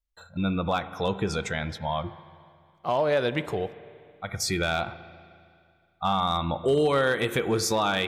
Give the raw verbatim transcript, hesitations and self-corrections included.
And then the black cloak is a transmog. Oh, yeah, that'd be cool. I could see that. Um, or if it was like